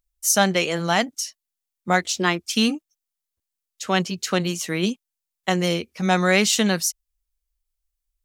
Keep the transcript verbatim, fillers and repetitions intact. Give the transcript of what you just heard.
Sunday in Lent, March nineteenth, twenty twenty-three, and the commemoration of